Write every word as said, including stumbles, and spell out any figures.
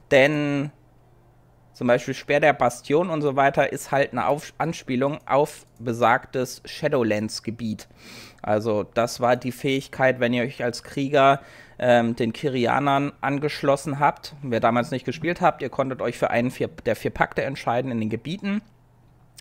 Denn zum Beispiel Speer der Bastion und so weiter ist halt eine auf Anspielung auf besagtes Shadowlands-Gebiet. Also das war die Fähigkeit, wenn ihr euch als Krieger ähm, den Kyrianern angeschlossen habt. Wer damals nicht gespielt habt, ihr konntet euch für einen vier, der vier Pakte entscheiden in den Gebieten.